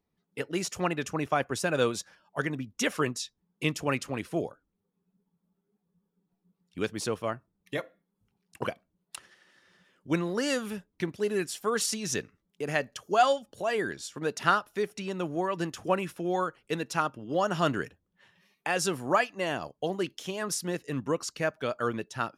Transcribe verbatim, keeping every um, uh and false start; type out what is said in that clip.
at least twenty to twenty-five percent of those are going to be different in twenty twenty-four. You with me so far? Yep. Okay. When LIV completed its first season, it had twelve players from the top fifty in the world and twenty-four in the top one hundred. As of right now, only Cam Smith and Brooks Koepka are in the top